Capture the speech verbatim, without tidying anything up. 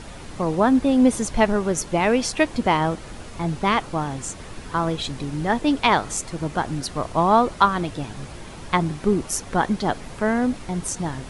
For one thing Missus Pepper was very strict about, and that was Polly should do nothing else till the buttons were all on again, and the boots buttoned up firm and snug.